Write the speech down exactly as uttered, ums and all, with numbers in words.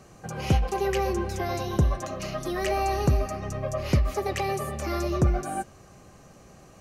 But it went right, you were there for the best times.